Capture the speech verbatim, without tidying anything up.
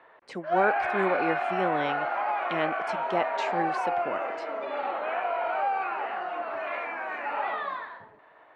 to work through what you're feeling and to get true support.